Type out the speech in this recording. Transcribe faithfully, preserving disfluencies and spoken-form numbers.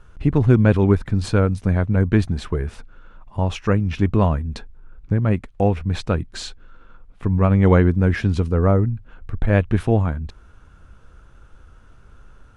People who meddle with concerns they have no business with are strangely blind. They make odd mistakes, from running away with notions of their own, prepared beforehand.